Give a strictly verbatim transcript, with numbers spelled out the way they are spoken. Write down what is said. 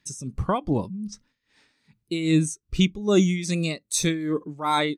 some problems is people are using it to write